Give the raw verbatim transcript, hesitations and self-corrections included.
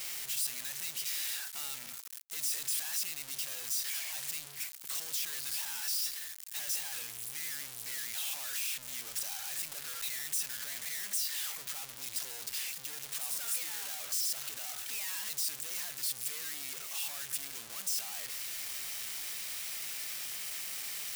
Interesting, and I think um, it's it's fascinating because I think culture in the past has had a very, very harsh view of that. I think like our parents and our grandparents were probably told, you're the problem, suck figure it out, suck it up. Yeah. And so they had this very hard view to one side.